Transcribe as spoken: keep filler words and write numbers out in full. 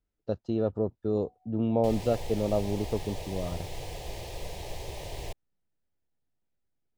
Aspettativa proprio di un Monza che non ha voluto continuare.